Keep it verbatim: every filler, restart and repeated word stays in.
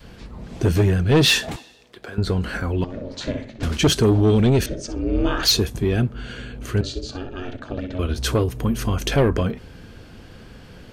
The V M is, depends on how long it will take. Now, just a warning, if it's a massive V M, for instance, I had a colleague about a twelve point five terabyte,